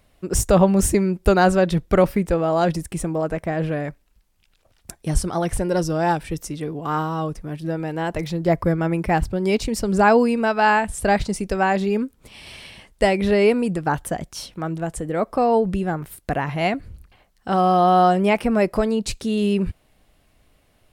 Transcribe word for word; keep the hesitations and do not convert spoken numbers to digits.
z toho musím to nazvať, že profitovala. Vždycky som bola taká, že ja som Alexandra Zoja a všetci, že wow, ty máš dve mená, takže ďakujem maminka, aspoň niečím som zaujímavá, strašne si to vážim. Takže je mi dvadsať, mám dvadsať rokov, bývam v Prahe. Uh, nejaké moje koníčky,